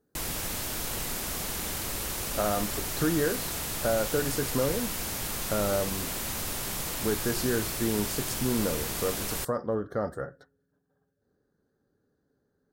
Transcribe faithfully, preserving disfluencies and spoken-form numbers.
Um, three years, uh, thirty-six million. Um, with this year's being sixteen million. So it's a front-loaded contract.